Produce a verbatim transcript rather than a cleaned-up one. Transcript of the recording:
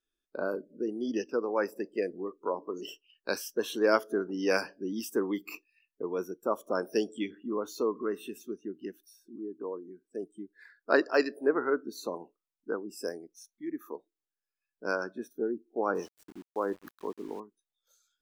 Uh, they need it, otherwise they can't work properly, especially after the uh, the Easter week. It was a tough time. Thank you. You are so gracious with your gifts. We adore you. Thank you. I I did, never heard the song that we sang. It's beautiful. Uh, just very quiet, quiet before the Lord.